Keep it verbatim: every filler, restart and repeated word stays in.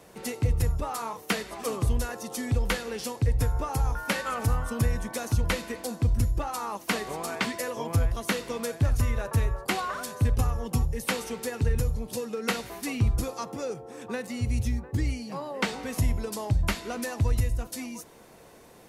était, était parfaite. uh. Son attitude envers les gens était parfaite. uh-huh. Son éducation était on ne peut plus parfaite. ouais. Puis elle rencontre ouais. cet homme et perdit la tête. Quoi? Ses parents doux et sociaux perdaient le contrôle de leur fille. Peu à peu, l'individu pille. oh. Paisiblement, la mère voyait sa fille